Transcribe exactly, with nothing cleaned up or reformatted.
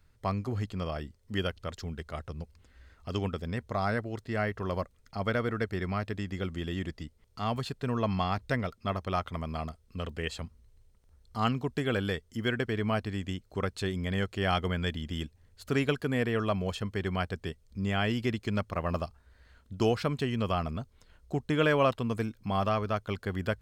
പങ്കുവഹിക്കുന്നതായി വിദഗ്ധർ ചൂണ്ടിക്കാട്ടുന്നു. അതുകൊണ്ടുതന്നെ പ്രായപൂർത്തിയായിട്ടുള്ളവർ അവരവരുടെ പെരുമാറ്റ രീതികൾ വിലയിരുത്തി ആവശ്യത്തിനുള്ള മാറ്റങ്ങൾ നടപ്പിലാക്കണമെന്നാണ് നിർദ്ദേശം. ആൺകുട്ടികളല്ലേ, ഇവരുടെ പെരുമാറ്റ രീതി കുറച്ച് ഇങ്ങനെയൊക്കെയാകുമെന്ന രീതിയിൽ സ്ത്രീകൾക്ക് നേരെയുള്ള മോശം പെരുമാറ്റത്തെ ന്യായീകരിക്കുന്ന പ്രവണത ദോഷം ചെയ്യുന്നതാണെന്ന് കുട്ടികളെ വളർത്തുന്നതിൽ മാതാപിതാക്കൾക്ക് വിദഗ്ധ